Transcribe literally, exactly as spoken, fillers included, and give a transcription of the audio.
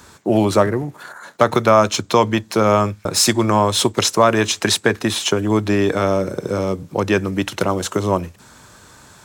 u Zagrebu. Tako da će to biti uh, sigurno super stvar jer će trideset pet tisuća ljudi uh, uh, odjednom biti u tramvajskoj zoni.